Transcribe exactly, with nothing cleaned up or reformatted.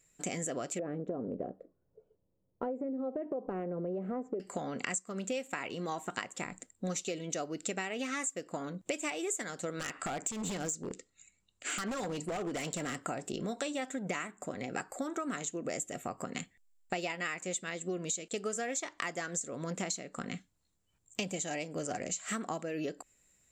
انضباطی را انجام میداد. آیزنهاور با برنامه حذف کون از کمیته فرعی موافقت کرد. مشکل اونجا بود که برای حذف کون به تایید سناتور مک‌کارتی نیاز بود. همه امیدوار بودن که مک‌کارتی موقعیت رو درک کنه و کون رو مجبور به استعفا کنه، وگرنه ارتش مجبور میشه که گزارش ادمز رو منتشر کنه. انتشار این گزارش هم آبروی